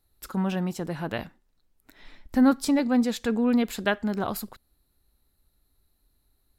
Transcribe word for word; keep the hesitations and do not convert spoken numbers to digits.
dziecko może mieć A D H D. Ten odcinek będzie szczególnie przydatny dla osób,